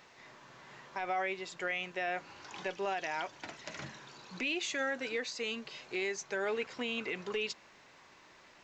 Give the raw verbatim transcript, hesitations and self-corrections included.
I've already just drained the, the blood out. Be sure that your sink is thoroughly cleaned and bleached.